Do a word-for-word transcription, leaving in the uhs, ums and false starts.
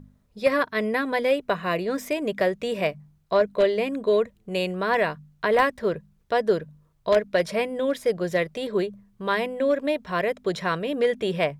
यह अन्नामलई पहाड़ियों से निकलती है और कोल्लेनगोड, नेनमारा, अलाथुर, पदुर और पझयन्नूर से गुजरती हुई मायन्नूर में भारतपुझा में मिलती है।